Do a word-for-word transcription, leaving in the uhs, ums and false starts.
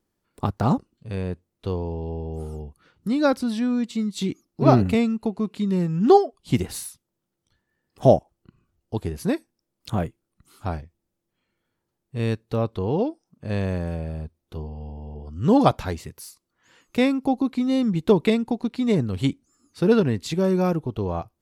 あったえー、っとにがつじゅういちにちは建国記念の日です。はあ、OK ですね。はいはい。えー、っとあとえー、っとのが大切。建国記念日と建国記念の日、それぞれに違いがあることは